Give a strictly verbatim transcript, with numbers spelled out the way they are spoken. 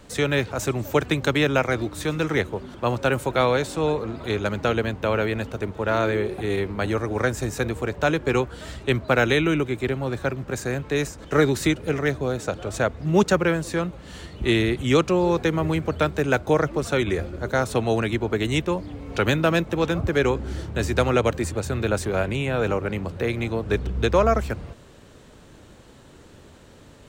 Hacer un fuerte hincapié en la reducción del riesgo. Vamos a estar enfocados a eso. Eh, lamentablemente ahora viene esta temporada de eh, mayor recurrencia de incendios forestales, pero en paralelo, y lo que queremos dejar un precedente es reducir el riesgo de desastre. O sea, mucha prevención. Eh, y otro tema muy importante es la corresponsabilidad. Acá somos un equipo pequeñito, tremendamente potente, pero necesitamos la participación de la ciudadanía, de los organismos técnicos, de, de toda la región.